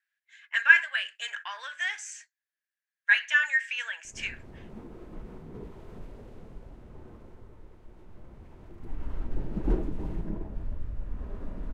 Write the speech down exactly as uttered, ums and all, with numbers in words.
And by the way, in all of this, write down your feelings too.